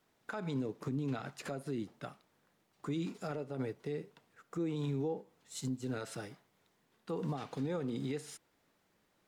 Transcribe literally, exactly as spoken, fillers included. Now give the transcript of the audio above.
神の国が近づいた。悔い改めて福音を信じなさい。と、まあ、このようにイエス